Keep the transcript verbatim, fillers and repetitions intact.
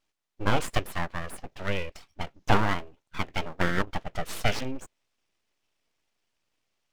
Most observers agreed that Doran had been robbed of a decision